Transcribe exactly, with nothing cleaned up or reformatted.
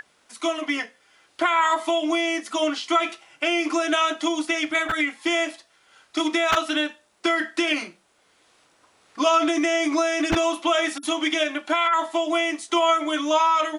It's gonna be a powerful wind. It's gonna strike England on Tuesday, February fifth, two thousand thirteen. London, England, and those places will be getting a powerful windstorm with a lot of